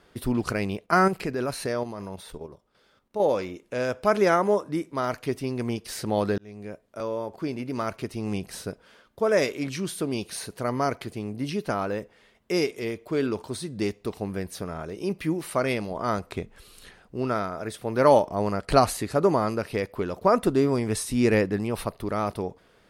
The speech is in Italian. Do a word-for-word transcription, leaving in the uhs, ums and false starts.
i tool ucraini, anche della S E O, ma non solo. Poi eh, parliamo di marketing mix modeling, eh, quindi di marketing mix. Qual è il giusto mix tra marketing digitale e eh, quello cosiddetto convenzionale? In più faremo anche una, risponderò a una classica domanda, che è quella: quanto devo investire del mio fatturato